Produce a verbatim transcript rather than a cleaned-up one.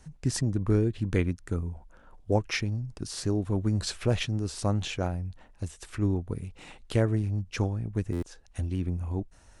Kissing the bird, he bade it go, watching the silver wings flash in the sunshine as it flew away, carrying joy with it and leaving hope